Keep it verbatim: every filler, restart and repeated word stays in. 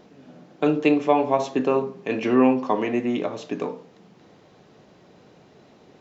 Ng Teng Fong Hospital and Jurong Community Hospital